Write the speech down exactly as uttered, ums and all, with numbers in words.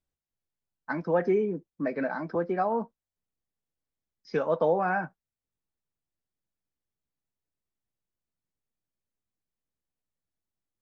Ăn thua chứ, mấy cái nữa ăn thua chứ đâu. Sửa ô tô mà.